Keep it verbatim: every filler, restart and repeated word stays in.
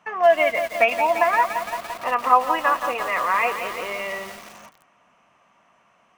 Downloaded Fable Map, and I'm probably not saying that right. It is